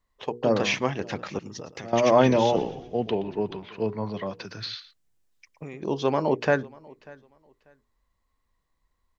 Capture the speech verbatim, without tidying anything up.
Toplu Tabii. taşımayla takılırım zaten. Ha, Küçük aynen o, olursa. o da olur, o da olur. Ondan da rahat ederiz. E, O zaman otel